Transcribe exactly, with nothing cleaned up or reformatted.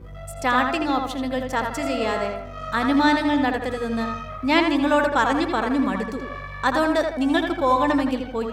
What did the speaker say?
Starting ഓപ്ഷനുകൾ ചർച്ച ചെയ്യാതെ അനുമാനങ്ങൾ നടത്തരുതെന്ന് ഞാൻ നിങ്ങളോട് പറഞ്ഞു പറഞ്ഞു മടുത്തു. അതോണ്ട് നിങ്ങൾക്ക് പോകണമെങ്കിൽ പോയി.